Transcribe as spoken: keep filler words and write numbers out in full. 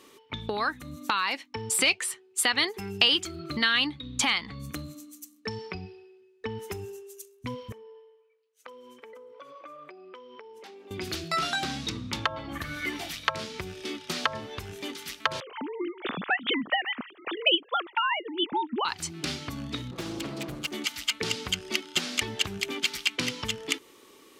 four, five, six, seven, eight, nine, ten. What?